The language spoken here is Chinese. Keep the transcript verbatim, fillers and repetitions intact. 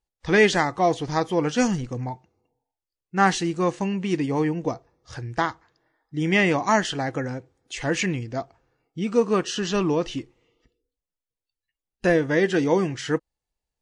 特蕾莎告诉他做了这样一个梦，那是一个封闭的游泳馆，很大，里面有二十来个人，全是女的，一个个赤身裸体，得围着游泳池